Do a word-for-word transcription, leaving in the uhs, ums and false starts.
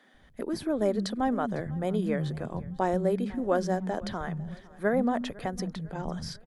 It was related to my mother many years ago by a lady who was at that time very much at Kensington Palace.